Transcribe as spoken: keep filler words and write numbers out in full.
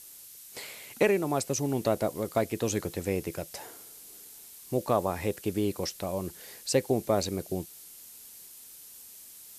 Erinomaista sunnuntaita kaikki tosikot ja veitikat. Mukava hetki viikosta on se, kun pääsemme kun